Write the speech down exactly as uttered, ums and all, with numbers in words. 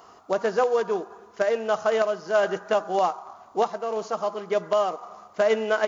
وتزودوا فإن خير الزاد التقوى واحذروا سخط الجبار فإن